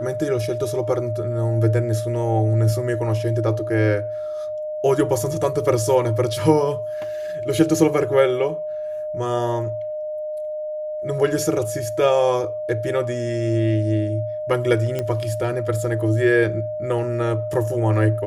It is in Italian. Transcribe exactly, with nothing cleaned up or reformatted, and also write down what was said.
Mentre l'ho scelto solo per n- non vedere nessuno, nessun mio conoscente, dato che odio abbastanza tante persone, perciò l'ho scelto solo per quello. Ma non voglio essere razzista, è pieno di bangladini, pakistani, persone così e non profumano, ecco.